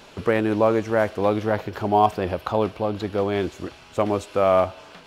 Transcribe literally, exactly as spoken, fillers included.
A brand new luggage rack. The luggage rack can come off. They have colored plugs that go in. It's, it's almost uh,